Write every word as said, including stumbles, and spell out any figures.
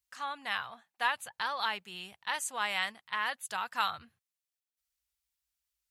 com now. That's L I B S Y N ads dot com.